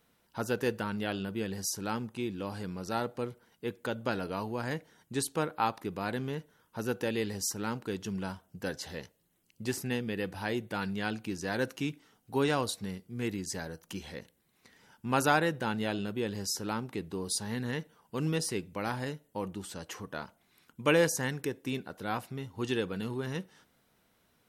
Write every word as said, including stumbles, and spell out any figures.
حضرت دانیال نبی علیہ السلام کی لوح مزار پر ایک کتبہ لگا ہوا ہے جس پر آپ کے بارے میں حضرت علی علیہ السلام کا جملہ درج ہے: جس نے میرے بھائی دانیال کی زیارت کی گویا اس نے میری زیارت کی ہے۔ مزار دانیال نبی علیہ السلام کے دو صحن ہیں، ان میں سے ایک بڑا ہے اور دوسرا چھوٹا۔ بڑے صحن کے تین اطراف میں حجرے بنے ہوئے ہیں